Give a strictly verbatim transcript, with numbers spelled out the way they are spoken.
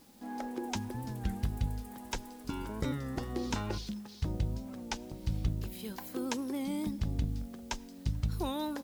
If you're fooling, oh,